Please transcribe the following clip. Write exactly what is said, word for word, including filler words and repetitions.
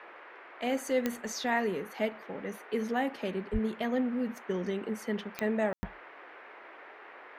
Airservice Australia's headquarters is located in the Ellen Woods Building in central Canberra.